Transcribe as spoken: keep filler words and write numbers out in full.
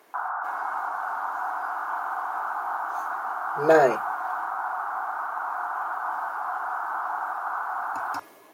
nine